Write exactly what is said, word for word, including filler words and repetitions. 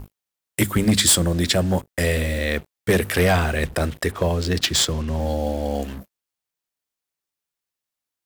e quindi ci sono, diciamo, eh, per creare tante cose ci sono